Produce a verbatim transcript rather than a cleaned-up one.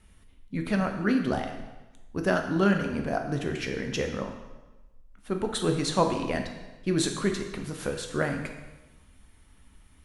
You cannot read Lamb without learning about literature in general, for books were his hobby and he was a critic of the first rank.